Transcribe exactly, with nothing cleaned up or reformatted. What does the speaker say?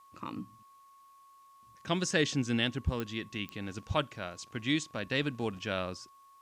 com. Conversations in Anthropology at Deakin is a podcast produced by David Bordergiles